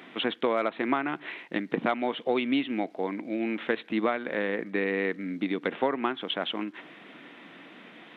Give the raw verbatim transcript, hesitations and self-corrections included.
Entonces, toda la semana empezamos hoy mismo con un festival eh, de video performance, o sea, son